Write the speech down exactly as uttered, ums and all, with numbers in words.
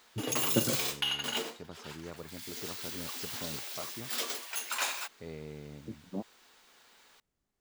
¿Qué pasaría, por ejemplo, qué pasaría, qué pasa en el espacio? Eh,